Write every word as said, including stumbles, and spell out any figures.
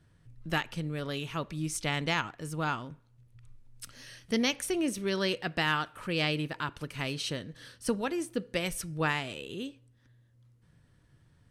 that can really help you stand out as well. The next thing is really about creative application. So what is the best way